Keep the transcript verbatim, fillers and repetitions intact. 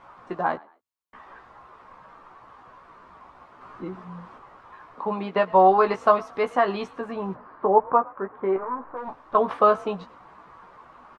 cidade. Comida é boa, eles são especialistas em sopa, porque eu não sou tão fã assim de